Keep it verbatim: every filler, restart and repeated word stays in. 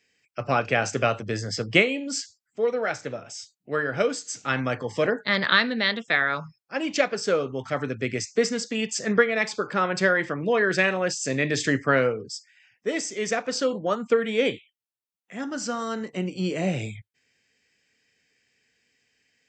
a podcast about the business of games for the rest of us. We're your hosts. I'm Michael Footer. And I'm Amanda Farrow. On each episode, we'll cover the biggest business beats and bring an expert commentary from lawyers, analysts, and industry pros. This is episode one thirty-eight, Amazon and E A.